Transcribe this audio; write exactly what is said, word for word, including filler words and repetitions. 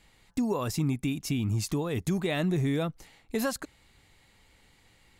Du har også en idé til en historie, du gerne vil høre, ja, så sk-